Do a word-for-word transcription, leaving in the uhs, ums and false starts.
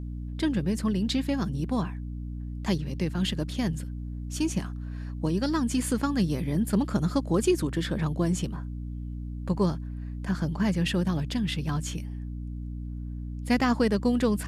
正准备从林芝飞往尼泊尔，他以为对方是个骗子，心想我一个浪迹四方的野人怎么可能和国际组织扯上关系嘛？不过他很快就收到了正式邀请。在大会的公众